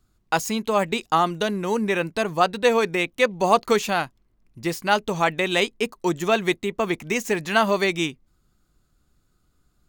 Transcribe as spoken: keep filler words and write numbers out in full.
ਅਸੀਂ ਤੁਹਾਡੀ ਆਮਦਨ ਨੂੰ ਨਿਰੰਤਰ ਵਧਦੇ ਹੋਏ ਦੇਖ ਕੇ ਬਹੁਤ ਖੁਸ਼ ਹਾਂ, ਜਿਸ ਨਾਲ ਤੁਹਾਡੇ ਲਈ ਇੱਕ ਉੱਜਵਲ ਵਿੱਤੀ ਭਵਿੱਖ ਦੀ ਸਿਰਜਣਾ ਹੋਵੇਗੀ!